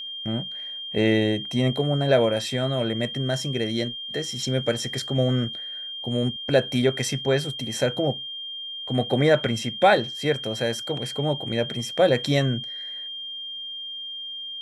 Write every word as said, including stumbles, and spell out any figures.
¿no? Eh, tienen como una elaboración o le meten más ingredientes y sí me parece que es como un, como un platillo que sí puedes utilizar como, como comida principal, ¿cierto? O sea, es como, es como comida principal. Aquí en,